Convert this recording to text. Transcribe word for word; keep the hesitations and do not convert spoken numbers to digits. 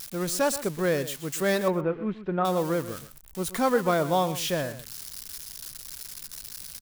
The Ruseska Bridge, which ran over the Ustanala River, was covered by a long shed.